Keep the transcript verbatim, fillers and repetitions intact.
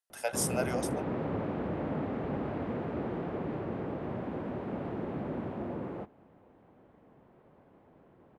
تخيل السيناريو اصلا.